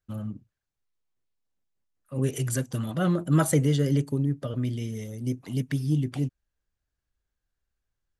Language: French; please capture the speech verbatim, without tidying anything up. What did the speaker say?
Euh, oui, exactement. Ben, Marseille, déjà, elle est connue parmi les, les, les pays les plus